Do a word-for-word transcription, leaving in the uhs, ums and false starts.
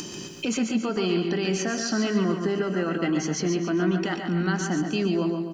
Ese tipo de empresas son el modelo de organización económica más antiguo